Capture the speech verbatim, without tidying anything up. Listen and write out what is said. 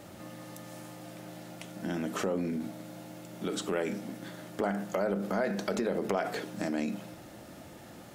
and the chrome looks great. Black. I had a, I, had, I did have a black M eight